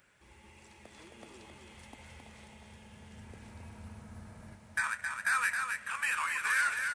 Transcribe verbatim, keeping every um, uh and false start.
Alex, Alex, Alex, come in. Are you there?